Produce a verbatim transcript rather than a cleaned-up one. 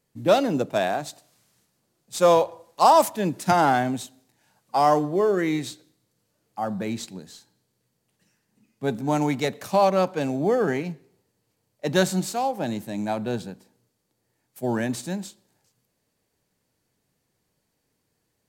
done in the past. So oftentimes our worries are baseless. But when we get caught up in worry, it doesn't solve anything now, does it? For instance,